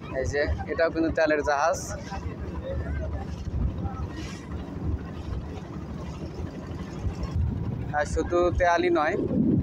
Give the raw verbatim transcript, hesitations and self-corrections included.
এই যে এটাও কিন্তু তেলের জাহাজ। আর শুধু তেলই নয়,